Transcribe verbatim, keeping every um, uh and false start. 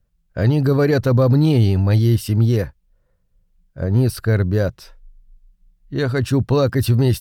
Они говорят обо мне и моей семье. Они скорбят. Я хочу плакать вместе